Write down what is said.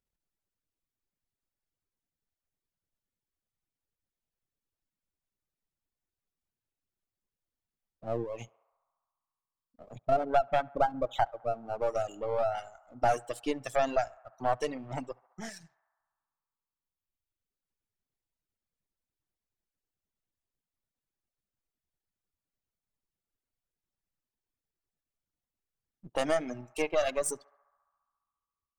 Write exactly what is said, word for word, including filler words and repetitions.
ايوه. فعلا، لا فعلا طلع عندك حق فعلا الموضوع ده اللي هو بعد التفكير انت فعلا لا اقنعتني بالموضوع. تمام، من كده كده اجازة.